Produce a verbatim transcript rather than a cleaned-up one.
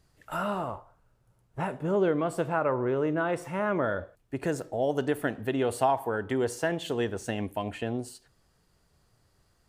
Oh, that builder must have had a really nice hammer. Because all the different video software do essentially the same functions.